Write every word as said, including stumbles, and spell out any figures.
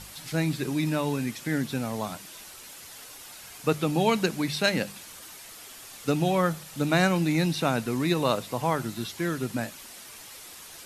things that we know and experience in our lives. But the more that we say it, the more the man on the inside, the real us, the heart, or the spirit of man,